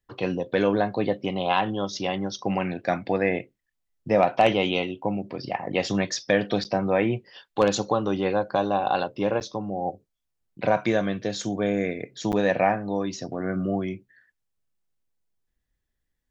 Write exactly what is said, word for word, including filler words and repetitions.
porque el de pelo blanco ya tiene años y años como en el campo de, de batalla y él como pues ya, ya es un experto estando ahí. Por eso cuando llega acá a la, a la Tierra es como rápidamente sube, sube de rango y se vuelve muy...